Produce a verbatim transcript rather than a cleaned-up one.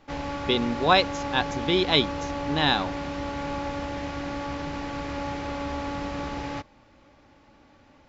Bin white at V eight now.